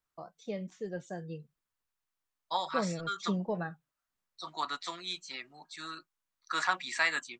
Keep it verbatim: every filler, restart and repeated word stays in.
呃天赐的声音，哦，它是不懂有听过吗？中国的综艺节目，就是歌唱比赛的节